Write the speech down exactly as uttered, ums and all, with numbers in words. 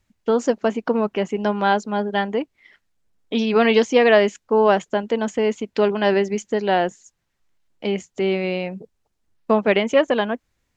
todo se fue así como que haciendo más, más grande. Y bueno, yo sí agradezco bastante, no sé si tú alguna vez viste las, este, conferencias de la noche.